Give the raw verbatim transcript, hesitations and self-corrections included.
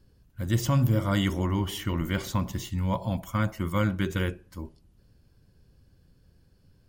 La descente vers Airolo sur le versant tessinois emprunte le Val Bedretto.